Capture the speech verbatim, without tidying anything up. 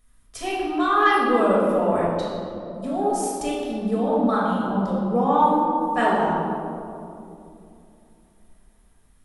Take my word for it. You're staking your money on the wrong fella.